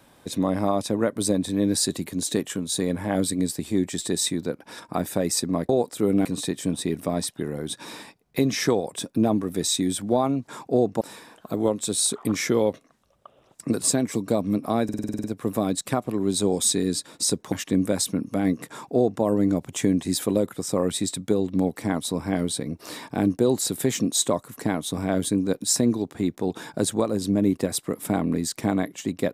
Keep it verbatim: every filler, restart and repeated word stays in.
To my heart. I represent an inner city constituency, and housing is the hugest issue that I face in my court through a constituency advice bureaus. In short, a number of issues. One, or I want to ensure that central government either provides capital resources, support investment bank, or borrowing opportunities for local authorities to build more council housing and build sufficient stock of council housing that single people as well as many desperate families can actually get